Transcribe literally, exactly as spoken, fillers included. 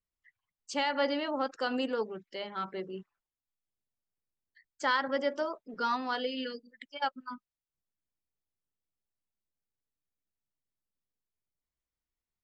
छह बजे भी बहुत कम ही लोग उठते हैं यहाँ पे भी। चार बजे तो गांव वाले ही लोग उठ के अपना।